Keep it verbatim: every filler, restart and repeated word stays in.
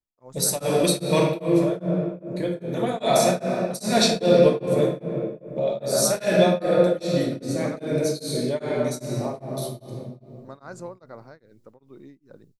هو بس سؤال. هتنبسط برضه فاهم وكده، انما سهل سهل شباب برضه فاهم. انا فالسهل بقى كده بتمشي بيه، السهل ده الناس السياح والناس اللي معاها فلوس وبتاع. ما انا عايز اقول لك على حاجه، انت برضو ايه يعني،